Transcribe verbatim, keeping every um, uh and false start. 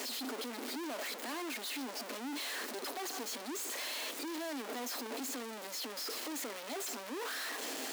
psychothérapie, la prépa, je suis en compagnie de trois spécialistes. Irène, patron historienne des sciences au C E N S, bonjour.